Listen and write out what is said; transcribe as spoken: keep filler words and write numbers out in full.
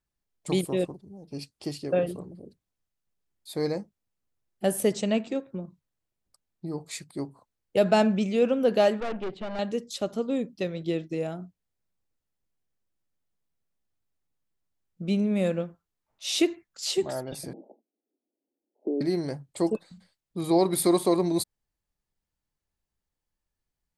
Çok soru Biliyorum. sordum ya. Keşke, keşke bunu Öyle. sormasaydım. Söyle. Ha, seçenek yok mu? Yok, şık yok. Ya ben biliyorum da galiba geçenlerde Çatalhöyük de mi girdi ya? Bilmiyorum. Şık şık. Maalesef. Söyleyeyim mi? Çok zor bir soru sordum. Bunu